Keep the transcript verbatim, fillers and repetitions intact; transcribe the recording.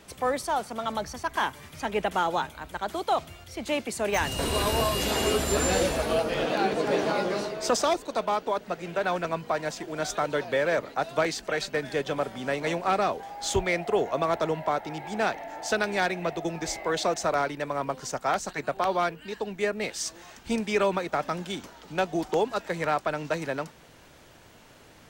dispersal sa mga magsasaka sa Kidapawan. At nakatutok si J P Soriano. Sa South Cotabato at Maguindanao nangampanya si Una Standard Bearer at Vice President Jejomar Binay ngayong araw. Sumentro ang mga talumpati ni Binay sa nangyaring madugong dispersal sa rally ng mga magsasaka sa Kidapawan nitong Biyernes. Hindi raw maitatanggi na gutom at kahirapan ang dahilan ng